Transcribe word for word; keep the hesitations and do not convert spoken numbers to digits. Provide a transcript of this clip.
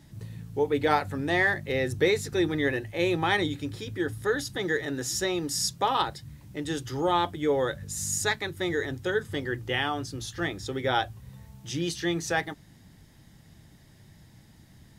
What we got from there is basically when you're in an A minor, you can keep your first finger in the same spot and just drop your second finger and third finger down some strings. So we got G string second,